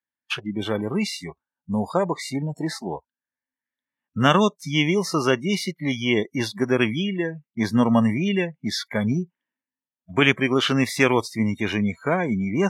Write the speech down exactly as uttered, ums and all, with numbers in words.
Лошади бежали рысью, на ухабах сильно трясло. Народ явился за десять лье из Гадервиля, из Норманвиля, из Кани. Были приглашены все родственники жениха и невесты.